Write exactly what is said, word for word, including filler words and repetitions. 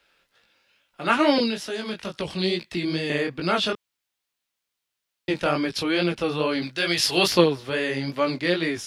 אנחנו נסיים את התוכנית עם בנה של התוכנית המצוינת הזו, עם דמיס רוסוס ועם ונגליס.